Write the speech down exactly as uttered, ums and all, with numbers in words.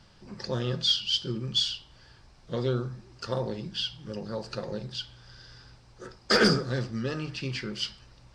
clients, students, other colleagues, mental health colleagues. I have many teachers